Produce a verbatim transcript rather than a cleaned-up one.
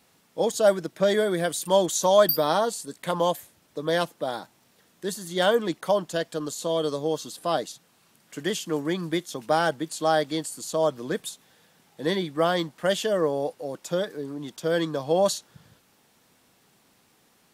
Also with the Peewee we have small side bars that come off the mouth bar. This is the only contact on the side of the horse's face. Traditional ring bits or barred bits lay against the side of the lips, and any rein pressure or, or when you're turning the horse